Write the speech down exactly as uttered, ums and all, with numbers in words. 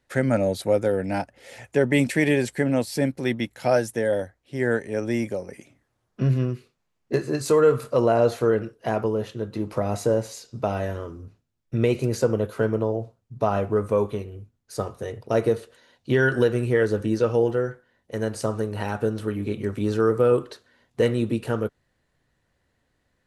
criminals, whether or not they're being treated as criminals simply because they're here illegally. hmm It, it sort of allows for an abolition of due process by um, making someone a criminal by revoking something. Like if you're living here as a visa holder and then something happens where you get your visa revoked, then you become a